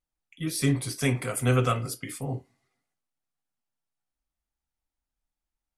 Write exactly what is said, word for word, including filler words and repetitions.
You seem to think I've never done this before.